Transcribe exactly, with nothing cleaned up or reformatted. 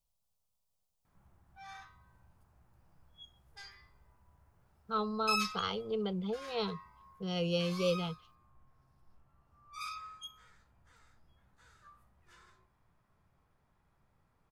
Không không phải, nhưng mình thấy nha là về về nè.